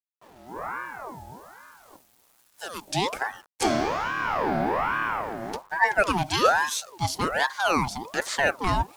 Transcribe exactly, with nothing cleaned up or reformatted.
Let me deeper. What we're gonna do is this new red hose and F sharp note.